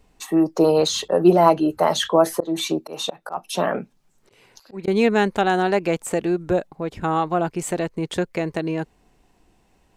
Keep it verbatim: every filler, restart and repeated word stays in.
fűtés, világítás, korszerűsítések kapcsán. Ugye nyilván talán a legegyszerűbb, hogyha valaki szeretné csökkenteni a